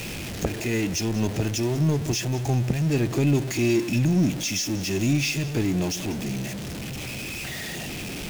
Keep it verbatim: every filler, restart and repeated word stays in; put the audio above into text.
perché giorno per giorno possiamo comprendere quello che Lui ci suggerisce per il nostro bene.